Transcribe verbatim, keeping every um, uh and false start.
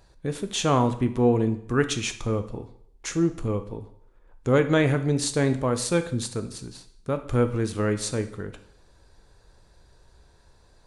If a child be born in British purple, true purple, though it may have been stained by circumstances, that purple is very sacred.